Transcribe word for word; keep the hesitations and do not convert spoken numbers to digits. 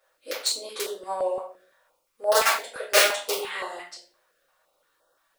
It needed more, more that could not be had.